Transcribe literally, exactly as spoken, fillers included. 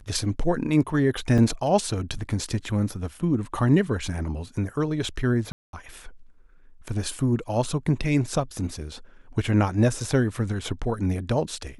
This important inquiry extends also to the constituents of the food of carnivorous animals in the earliest periods of life, for this food also contains substances which are not necessary for their support in the adult stage,